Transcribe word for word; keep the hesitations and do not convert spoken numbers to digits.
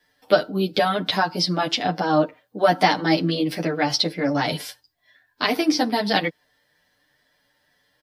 but we don't talk as much about what that might mean for the rest of your life. I think sometimes under